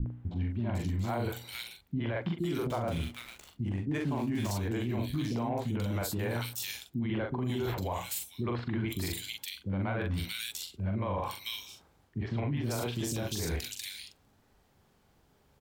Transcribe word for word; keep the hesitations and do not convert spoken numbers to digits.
du bien et du mal, il a quitté le paradis. Il est descendu dans les régions plus denses de la matière, où il a connu le froid, l'obscurité, la maladie, la mort, et son visage s'est altéré.